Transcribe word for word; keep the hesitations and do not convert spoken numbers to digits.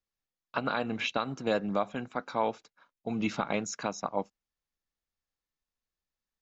An einem Stand werden Waffeln verkauft, um die Vereinskasse aufzufüllen.